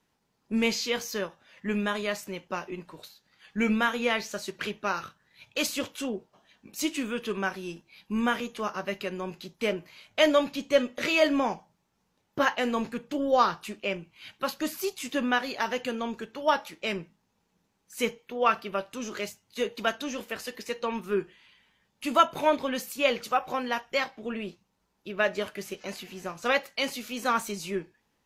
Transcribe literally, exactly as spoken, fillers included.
Mes chères sœurs, le mariage n'est pas une course. Le mariage, ça se prépare. Et surtout, si tu veux te marier, marie-toi avec un homme qui t'aime. Un homme qui t'aime réellement. Pas un homme que toi, tu aimes. Parce que si tu te maries avec un homme que toi, tu aimes, c'est toi qui vas toujours rester, qui va toujours faire ce que cet homme veut. Tu vas prendre le ciel, tu vas prendre la terre pour lui. Il va dire que c'est insuffisant. Ça va être insuffisant à ses yeux.